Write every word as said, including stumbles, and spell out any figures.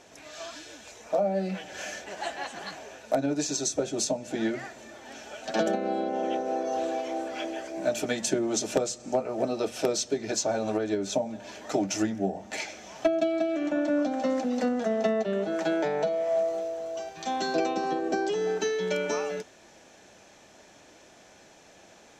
Hi. I know this is a special song for you. And for me too. It was the first, one, one of the first big hits I had on the radio, a song called Dream Walk.